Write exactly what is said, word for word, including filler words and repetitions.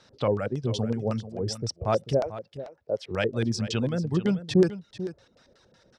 already. There's only one voice this podcast. That's right, ladies and gentlemen. We're going to